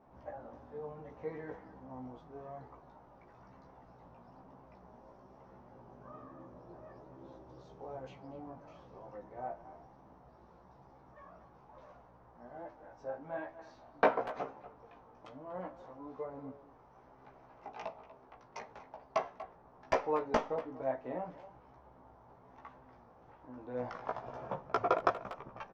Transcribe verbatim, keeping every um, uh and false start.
And the fuel indicator, we're almost there. Just a splash more, that's all I got. Alright, that's at max. Alright, so I'm going to go ahead and plug this puppy back in. And uh,